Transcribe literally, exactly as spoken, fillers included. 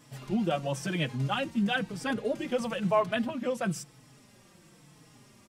Cooldown was sitting at ninety-nine percent, all because of environmental kills and